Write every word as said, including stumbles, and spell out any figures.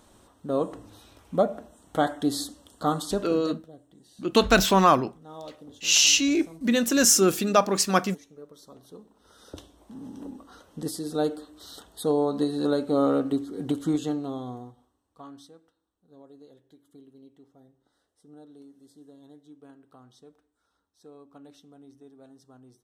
doubt, but practice, concept uh, de practice. Tot personalul. Și, bineînțeles, fiind aproximativ this is like so this is like a diff- diffusion uh, concept. What is the electric field we need to find. Similarly, this is the energy band concept. So conduction band is there, valence band is there.